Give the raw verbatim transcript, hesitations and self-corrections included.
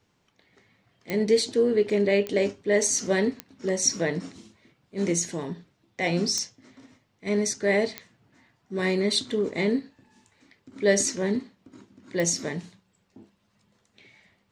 And this two we can write like plus one plus one in this form times n square minus two n plus one plus one.